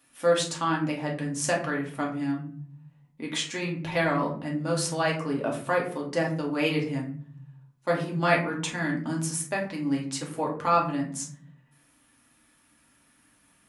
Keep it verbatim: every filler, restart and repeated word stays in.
first time they had been separated from him. Extreme peril and most likely a frightful death awaited him, for he might return unsuspectingly to Fort Providence.